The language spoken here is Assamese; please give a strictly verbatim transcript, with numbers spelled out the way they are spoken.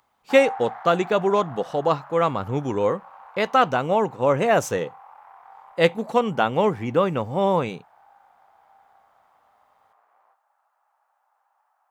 সেই অট্টালিকাবোৰত বসবাস কৰা মানুহবোৰৰ এটা ডাঙৰ ঘৰহে আছে, একোখন ডাঙৰ হৃদয় নহয়।